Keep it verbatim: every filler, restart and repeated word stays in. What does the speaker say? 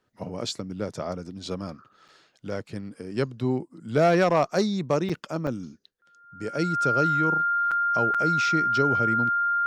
وهو أسلم لله تعالى من زمان، لكن يبدو لا يرى أي بريق أمل بأي تغير أو أي شيء جوهري ممكن